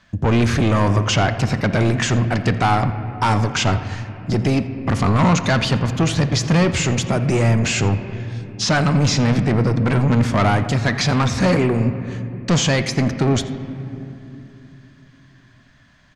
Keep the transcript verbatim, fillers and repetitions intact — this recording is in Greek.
πολύ φιλόδοξα και θα καταλήξουν αρκετά άδοξα, γιατί προφανώς κάποιοι από αυτούς θα επιστρέψουν στα ντι εμ σου σαν να μην συνέβη τίποτα την προηγούμενη φορά και θα ξαναθέλουν το sexting τους,